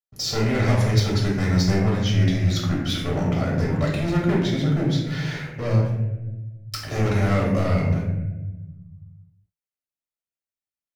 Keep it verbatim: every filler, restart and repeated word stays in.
So you know how Facebook's been famous, they wanted you to use groups for a long time. They were like, use our groups, use our groups. Well, they would have um,